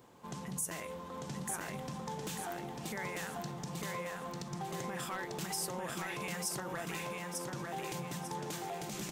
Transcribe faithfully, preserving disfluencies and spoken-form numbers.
and say, God, God, here I am, here I am. My heart, my soul, my hands are ready, hands are ready.